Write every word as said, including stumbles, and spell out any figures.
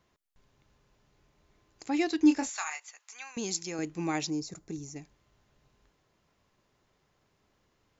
твое тут не касается ты не умеешь делать бумажные сюрпризы